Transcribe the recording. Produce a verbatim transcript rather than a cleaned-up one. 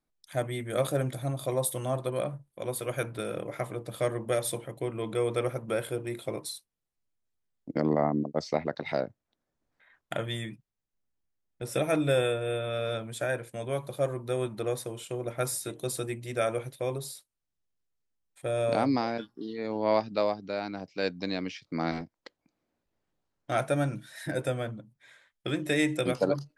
حبيبي، اخر امتحان خلصته النهارده بقى، خلاص الواحد آه، وحفله التخرج بقى الصبح كله والجو ده، الواحد بقى خريج خلاص. يلا يا عم، الله يصلح لك الحال. حبيبي. الصراحه ال- آه، مش عارف موضوع التخرج ده والدراسه والشغل، حاسس القصه دي جديده على الواحد خالص. ف يا عم عادي، هو واحدة واحدة يعني هتلاقي الدنيا مشيت معاك. اتمنى اتمنى. طب انت ايه، انت انت لا. باعتبارك